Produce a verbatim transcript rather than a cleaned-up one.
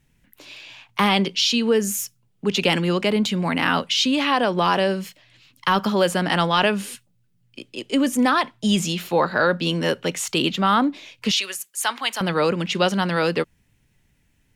And she was, which again, we will get into more now, she had a lot of alcoholism and a lot of It, it was not easy for her being the like stage mom because she was some points on the road, and when she wasn't on the road, there